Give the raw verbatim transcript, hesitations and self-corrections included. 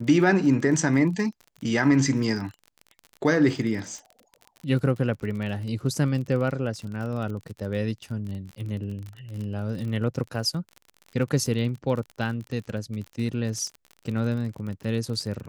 Vivan intensamente y amen sin miedo. ¿Cuál elegirías? Yo creo que la primera, y justamente va relacionado a lo que te había dicho en el, en el, en la- en el otro caso. Creo que sería importante transmitirles que no deben cometer esos errores